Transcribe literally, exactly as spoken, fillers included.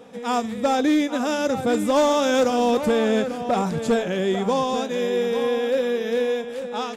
اولین حرف ظاهرات بهچه ایوانه